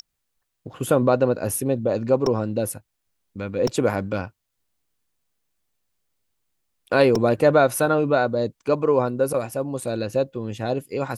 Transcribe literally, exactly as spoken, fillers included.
وخصوصا بعد ما اتقسمت بقت جبر وهندسة، ما بقتش بحبها. ايوه، وبعد كده بقى في ثانوي بقى بقت جبر وهندسة وحساب مثلثات ومش عارف ايه،